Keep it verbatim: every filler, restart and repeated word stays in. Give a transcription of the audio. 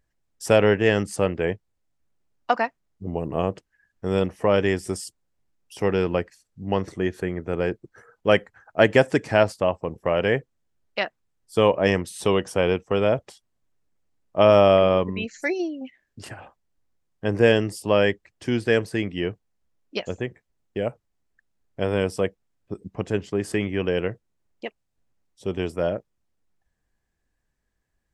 Saturday and Sunday. Okay. And whatnot. And then Friday is this sort of like monthly thing that I like. I get the cast off on Friday. Yeah. So I am so excited for that. Um, be free. Yeah. And then it's like Tuesday I'm seeing you. Yes. I think. Yeah. And then it's like potentially seeing you later. Yep. So there's that.